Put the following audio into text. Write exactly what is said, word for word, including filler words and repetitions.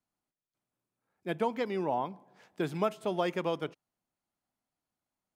Now, don't get me wrong. There's much to like about the